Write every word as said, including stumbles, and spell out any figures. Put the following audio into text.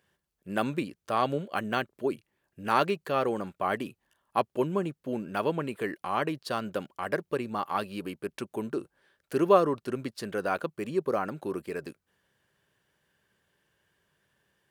நம்பி தாமும் அந்நாட்போய் நாகைக் காரோணம் பாடி அப்பொன்மணிப்பூண் நவமணிகள் ஆடைச் சாந்தம் அடற்பரிமா ஆகியவை பெற்றுக் கொண்டு திருவாரூர் திரும்பிச் சென்றதாகப் பெரிய புராணம் கூறுகிறது.